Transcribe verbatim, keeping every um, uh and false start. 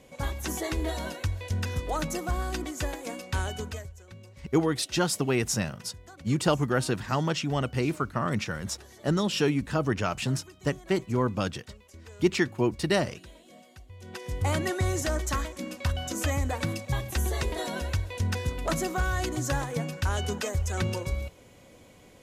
Back to sender. Whatever I desire, I go get them. It works just the way it sounds. You tell Progressive how much you want to pay for car insurance, and they'll show you coverage options that fit your budget. Get your quote today. Enemies attack, back to sender, back to sender. Whatever I desire, I go get them more.